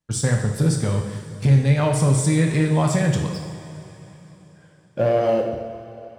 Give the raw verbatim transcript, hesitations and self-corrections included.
for San Francisco. Can they also see it in Los Angeles? Uh,